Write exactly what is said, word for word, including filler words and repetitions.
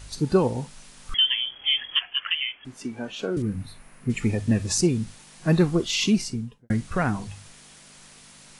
It's the door. We see her showrooms, which we had never seen, and of which she seemed very proud.